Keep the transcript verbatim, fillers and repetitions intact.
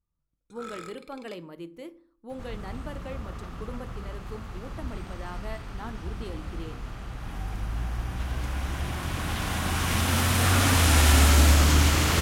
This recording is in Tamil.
உங்கள் விருப்பங்களை மதித்து, உங்கள் நண்பர்கள் மற்றும் குடும்பத்தினருக்கும் ஊட்டமளிப்பதாக நான் உறுதியளிக்கிறேன்.